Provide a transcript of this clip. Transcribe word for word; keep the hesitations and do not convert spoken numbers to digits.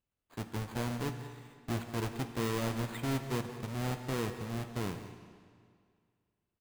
estoy pensando y espero que todo haya sido perfecto, no fue, no fue.